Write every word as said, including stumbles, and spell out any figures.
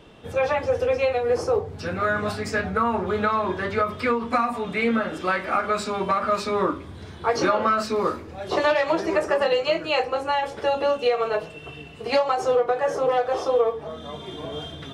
Сражаемся с друзьями в лесу. Then Murslik said, no, we know that you have killed powerful demons like Aghasur, Bakasur, Vyomhasur. Чиноры Мурслика сказали, нет, нет, мы знаем, что ты убил демонов. Vyomhasura, Bakasura, Aghasuru.